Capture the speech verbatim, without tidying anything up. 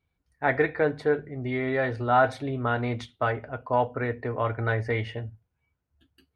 Agriculture in the area is largely managed by a cooperative organization.